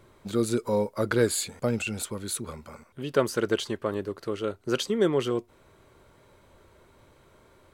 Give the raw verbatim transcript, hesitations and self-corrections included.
Drodzy, o agresję. Panie Przemysławie, słucham pana. Witam serdecznie, panie doktorze. Zacznijmy może od